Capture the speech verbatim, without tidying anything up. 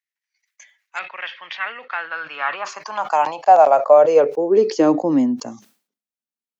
El corresponsal local del diari ha fet una crònica de l'acord i el públic ja ho comenta.